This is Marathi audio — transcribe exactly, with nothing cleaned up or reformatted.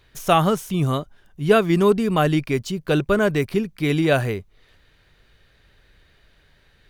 साहस सिंह या विनोदी मालिकेची कल्पनादेखील केली आहे.